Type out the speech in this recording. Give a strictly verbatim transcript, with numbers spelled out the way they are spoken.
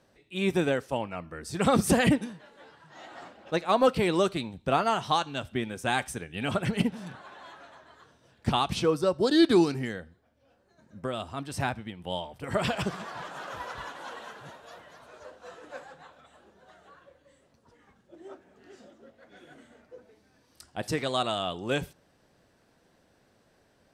either their phone numbers. You know what I'm saying? Like, I'm okay looking, but I'm not hot enough to be in this accident. You know what I mean? Cop shows up. What are you doing here? Bruh, I'm just happy to be involved. All right? I take a lot of Lyft.